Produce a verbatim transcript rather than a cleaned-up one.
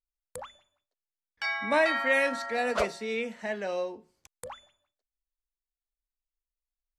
My friends, claro que sí. Hello.